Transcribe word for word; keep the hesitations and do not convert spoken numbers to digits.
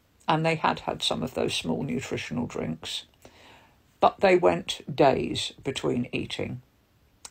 and they had had some of those small nutritional drinks, but they went days between eating.